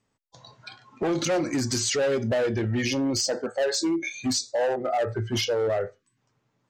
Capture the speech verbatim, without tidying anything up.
Ultron is destroyed by the Vision sacrificing his own artificial life.